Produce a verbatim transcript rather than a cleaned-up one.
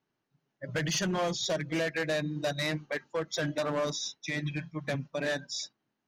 A petition was circulated and the name "Bedford Center" was changed to "Temperance".